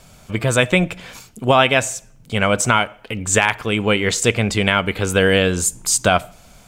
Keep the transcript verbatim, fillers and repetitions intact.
Because I think, well, I guess, you know, it's not exactly what you're sticking to now because there is stuff